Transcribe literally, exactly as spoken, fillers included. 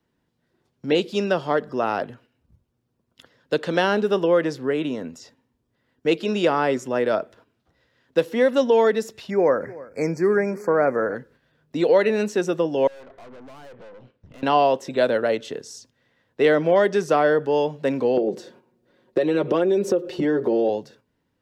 Making the heart glad. The command of the Lord is radiant, making the eyes light up. The fear of the Lord is pure, enduring forever. The ordinances of the Lord are reliable and altogether righteous. They are more desirable than gold, than an abundance of pure gold.